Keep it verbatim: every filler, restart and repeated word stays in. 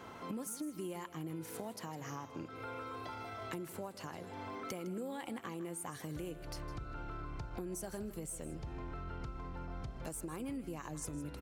müssen wir einen Vorteil haben. Ein Vorteil, der nur in einer Sache liegt: unserem Wissen. Was meinen wir also mit